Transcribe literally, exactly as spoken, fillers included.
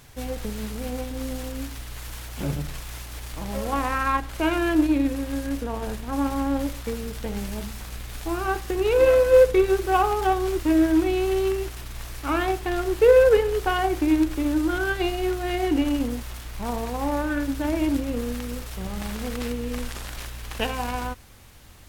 Oh, what can you Lord, how to say? What the news you brought unto me? I come to invite you to my wedding. Oh, Lord, they knew for me.